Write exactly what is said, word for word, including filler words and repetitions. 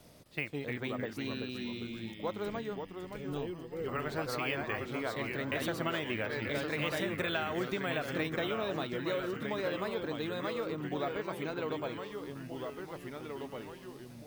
Sí, sí, el veinticuatro de mayo. No, yo creo que es el siguiente. Esa semana hay liga, sí. Es entre la última y la treinta y uno de mayo. El, día, el último día de mayo, treinta y uno de mayo, en Budapest, la final de la Europa League.